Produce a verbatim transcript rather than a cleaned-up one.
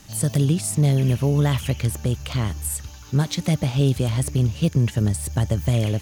are the least known of all Africa's big cats. Much of their behaviour has been hidden from us by the veil of